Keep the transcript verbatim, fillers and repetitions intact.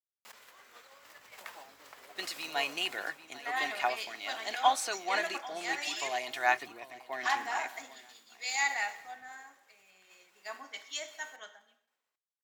To be my neighbor in Oakland, California, and also one of the only people I interacted with in quarantine life.